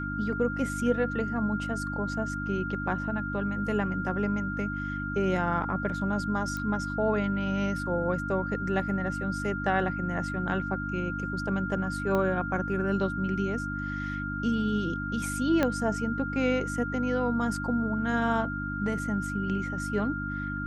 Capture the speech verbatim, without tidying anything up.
y yo creo que sí refleja muchas cosas que, que pasan actualmente, lamentablemente, eh, a, a personas más, más jóvenes o esto, ge- la generación Z, la generación Alfa, que, que justamente nació a partir del dos mil diez. Y, y sí, o sea, siento que se ha tenido más como una desensibilización